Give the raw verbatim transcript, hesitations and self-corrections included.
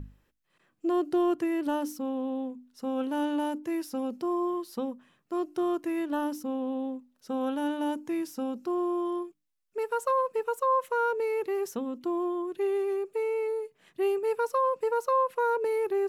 Do, do, de, la, so, so, la, la, ti, so, do, so, do, do, de, la, so, so, la, la, ti, so, do. Mi, fa, so, mi, fa, so, fa, mi, re, so, do, re, mi. Re, mi, fa, so, mi, fa, so, fa, mi, re,